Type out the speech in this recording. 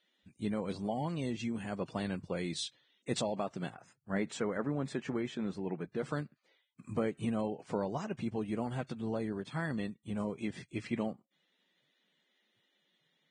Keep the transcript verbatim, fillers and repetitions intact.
You know, as long as you have a plan in place, it's all about the math, right? So everyone's situation is a little bit different. But, you know, for a lot of people, you don't have to delay your retirement, you know, if, if you don't